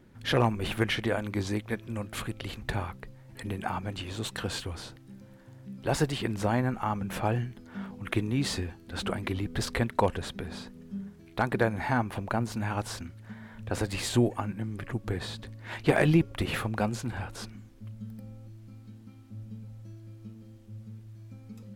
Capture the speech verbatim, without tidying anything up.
Shalom, ich wünsche dir einen gesegneten und friedlichen Tag in den Armen Jesus Christus. Lasse dich in seinen Armen fallen und genieße, dass du ein geliebtes Kind Gottes bist. Danke deinem Herrn vom ganzen Herzen, dass er dich so annimmt, wie du bist. Ja, er liebt dich vom ganzen Herzen.